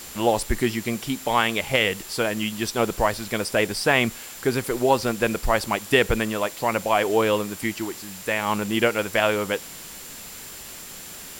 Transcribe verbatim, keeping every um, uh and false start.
loss because you can keep buying ahead, so and you just know the price is going to stay the same, because if it wasn't, then the price might dip, and then you're like trying to buy oil in the future which is down, and you don't know the value of it.